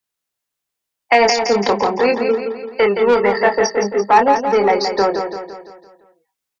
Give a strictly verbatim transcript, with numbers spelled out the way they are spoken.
Es, junto con Ridley, el dúo de jefes principales de la historia.